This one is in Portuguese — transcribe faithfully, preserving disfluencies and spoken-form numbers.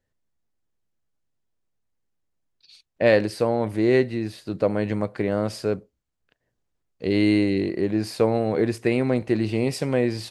É, eles são verdes, do tamanho de uma criança, e eles são, eles têm uma inteligência, mas